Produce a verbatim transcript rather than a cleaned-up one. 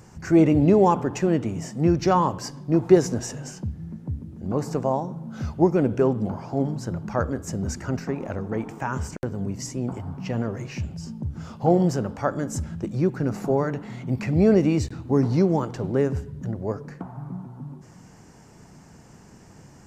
creating new opportunities, new jobs, new businesses. And most of all, we're going to build more homes and apartments in this country at a rate faster than we've seen in generations. Homes and apartments that you can afford in communities where you want to live and work.